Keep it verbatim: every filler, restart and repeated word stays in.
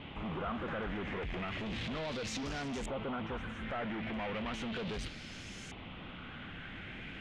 Figuram pe care vi-o propun acum. Noua versiune a înghețat în acest stadiu, cum au rămas încă des...